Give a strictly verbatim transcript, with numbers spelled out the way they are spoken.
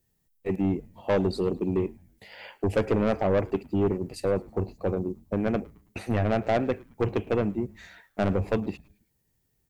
دي خالص غير بالليل. وفاكر ان انا اتعورت كتير بسبب كرة القدم دي، ان انا يعني انا انت عندك كرة القدم دي انا بفضي فيها